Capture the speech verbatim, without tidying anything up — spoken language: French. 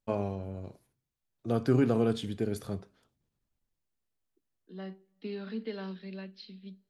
Euh, la théorie de la relativité restreinte. La théorie de la relativité.